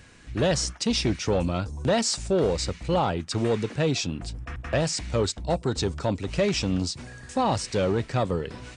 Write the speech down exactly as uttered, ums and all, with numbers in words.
Less tissue trauma, less force applied toward the patient, less post-operative complications, faster recovery.